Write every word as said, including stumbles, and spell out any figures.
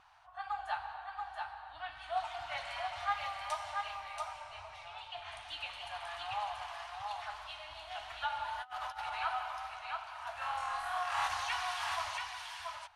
한 동작, 한 동작. 물을 밀었을 때는 팔이 들어차게 들었기 때문에 힘있게 당기게 되잖아요. 이 당기는 힘이 물량을 어떻게 돼요? 어떻게 돼요? 가벼운 슉, 슉 하고